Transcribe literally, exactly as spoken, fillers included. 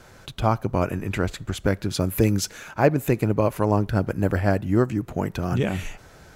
to talk about and interesting perspectives on things I've been thinking about for a long time, but never had your viewpoint on. Yeah.